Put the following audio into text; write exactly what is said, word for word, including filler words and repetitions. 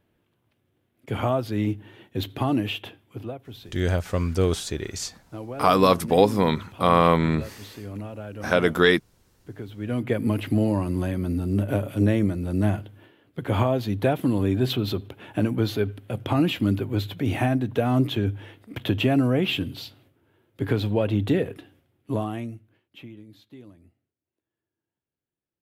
Gehazi is punished with leprosy. Do you have from those cities? I loved both of them. Um, had a great... Because we don't get much more on Naaman than, uh, Naaman than that. But Gehazi, definitely, this was a... And it was a, a punishment that was to be handed down to, to generations because of what he did. Lying, cheating, stealing.